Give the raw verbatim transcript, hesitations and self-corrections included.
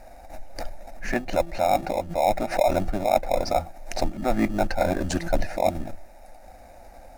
Schindler plante und baute vor allem Privathäuser, zum überwiegenden Teil in Südkalifornien.